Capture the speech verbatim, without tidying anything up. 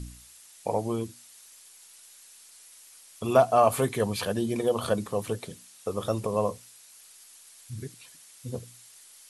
عربي. لا آه، افريقيا مش خليج، اللي جاب الخليج في افريقيا. انت دخلت غلط.